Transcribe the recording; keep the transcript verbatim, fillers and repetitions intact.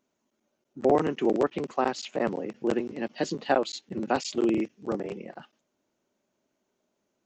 Born into a working-class family living in a peasant house in Vaslui, Romania.